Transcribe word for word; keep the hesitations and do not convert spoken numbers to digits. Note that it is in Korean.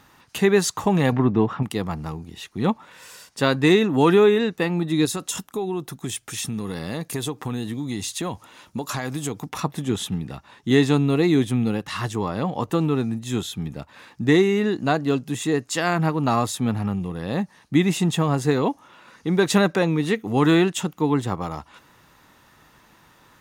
케이비에스 콩 앱으로도 함께 만나고 계시고요. 자, 내일 월요일 백뮤직에서 첫 곡으로 듣고 싶으신 노래 계속 보내주고 계시죠. 뭐 가요도 좋고 팝도 좋습니다. 예전 노래 요즘 노래 다 좋아요. 어떤 노래든지 좋습니다. 내일 낮 열두 시에 짠 하고 나왔으면 하는 노래 미리 신청하세요. 임백천의 백뮤직 월요일 첫 곡을 잡아라.